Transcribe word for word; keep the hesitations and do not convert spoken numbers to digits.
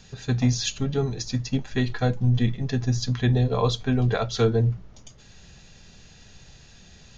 Für dieses Studium ist die Teamfähigkeit und die interdisziplinäre Ausbildung der Absolventen.